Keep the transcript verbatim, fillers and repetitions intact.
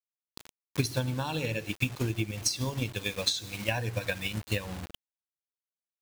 Questo animale era di piccole dimensioni e doveva assomigliare vagamente a un